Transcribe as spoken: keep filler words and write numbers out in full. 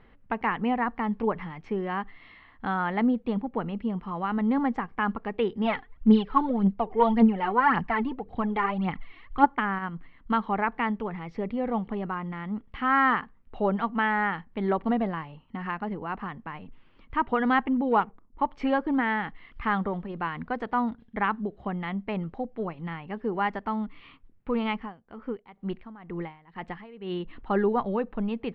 ประกาศไม่รับการตรวจหาเชื้อและมีเตียงผู้ป่วยไม่เพียงพอว่ามันเนื่องมาจากตามปกติเนี่ยมีข้อมูลตกลงกันอยู่แล้วว่าการที่บุคคลใดเนี่ยก็ตามมาขอรับการตรวจหาเชื้อที่โรงพยาบาลนั้นถ้าผลออกมาเป็นลบก็ไม่เป็นไรนะคะก็ถือว่าผ่านไปถ้าผลออกมาเป็นบวกพบเชื้อขึ้นมาทางโรงพยาบาลก็จะต้องรับบุคคลนั้นเป็นผู้ป่วยในก็คือว่าจะต้องพูดง่ายๆค่ะก็คือแอดมิดเข้ามาดูแลนะคะจะให้ไปพอรู้ว่าโอ้ยคนนี้ติด